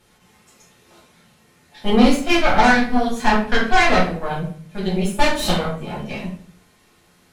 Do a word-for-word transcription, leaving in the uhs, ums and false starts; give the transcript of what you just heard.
The newspaper articles have prepared everyone for the reception of the idea.